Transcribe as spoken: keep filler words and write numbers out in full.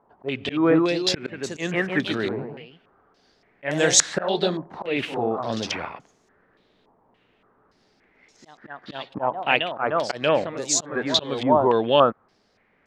They do it to the nth degree, and they're seldom playful on the job. Now, now, now, now I, I know, I know that some of you, some of you who are one